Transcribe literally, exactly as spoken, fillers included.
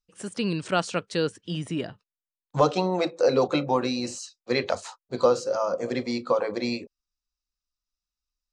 existing infrastructures easier? Working with a local body is very tough because uh, every week or every